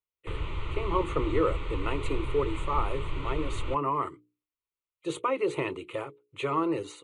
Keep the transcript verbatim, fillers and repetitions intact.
Came home from Europe in nineteen forty-five, minus one arm. Despite his handicap, John is